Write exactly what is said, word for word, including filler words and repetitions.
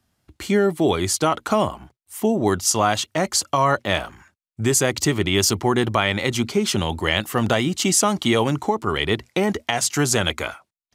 peervoice.com forward slash XRM. This activity is supported by an educational grant from Daiichi Sankyo Incorporated and AstraZeneca.